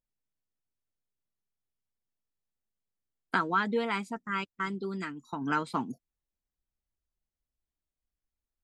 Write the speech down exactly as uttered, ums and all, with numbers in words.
แต่ว่าด้วยไลฟ์สไตล์การดูหนังของเราสอง